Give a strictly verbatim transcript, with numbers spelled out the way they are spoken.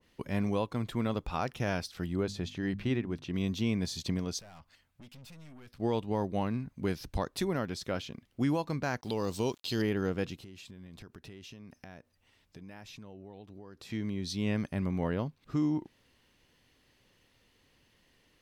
And welcome to another podcast for U S History Repeated with Jimmy and Gene. This is Jimmy LaSalle. We continue with World War One with part two in our discussion. We welcome back Laura Vogt, Curator of Education and Interpretation at the National World War Two Museum and Memorial, who